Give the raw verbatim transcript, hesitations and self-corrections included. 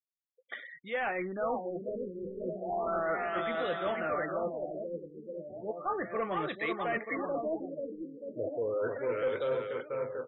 Yeah, you know, uh, for people that don't know, we'll probably put them on the state side.